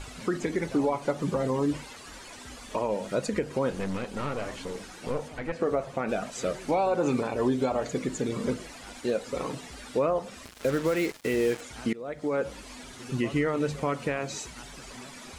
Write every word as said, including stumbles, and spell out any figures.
free ticket if we walked up in bright orange? Oh, that's a good point. They might not, actually. Well, I guess we're about to find out, so. Well, it doesn't matter. We've got our tickets anyway. Yep. So. Well, everybody, if you like what you hear on this podcast,